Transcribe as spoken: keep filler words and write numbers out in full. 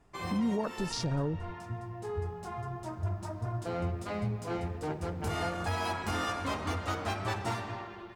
You want to sell?